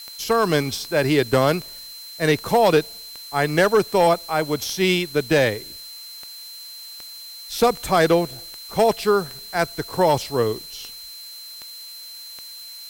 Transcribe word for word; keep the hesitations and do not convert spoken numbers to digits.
sermons that he had done, and he called it, I Never Thought I Would See the Day. Subtitled, Culture at the Crossroads.